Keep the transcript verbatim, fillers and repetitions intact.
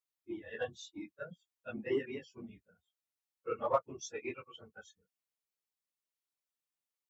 que ja eren xiïtes, també hi havia sunnites, però no va aconseguir representació.